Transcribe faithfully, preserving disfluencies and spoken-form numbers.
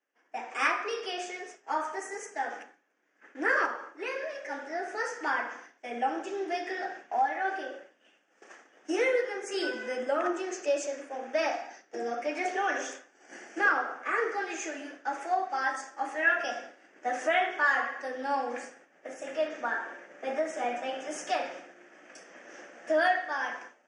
the applications of the system. Now, let me come to the first part, the launching vehicle or rocket. Here you can see the launching station from where the rocket is launched. Now, I am going to show you a four parts of a rocket. The front part, the nose. The second part, where the satellites is kept. Third part,